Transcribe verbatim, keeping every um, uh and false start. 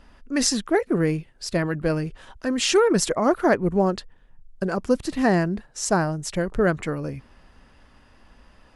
"Missus Greggory," stammered Billy, "I'm sure Mister Arkwright would want—" An uplifted hand silenced her peremptorily.